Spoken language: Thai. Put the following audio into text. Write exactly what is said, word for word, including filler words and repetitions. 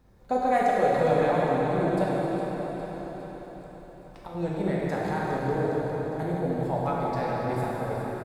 ก็ใกล้จะเปิดเทอมแล้วผมไม่รู้จะเอาเงินที่ไหนไปจ่ายค่าเทอมลูกอันนี้ผมขอความเห็นใจจากบริษัทเลย